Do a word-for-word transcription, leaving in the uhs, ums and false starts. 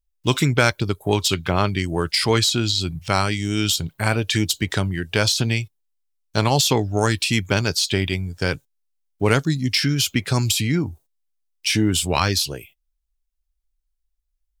Looking back to the quotes of Gandhi where choices and values and attitudes become your destiny, and also Roy T. Bennett stating that whatever you choose becomes you. Choose wisely.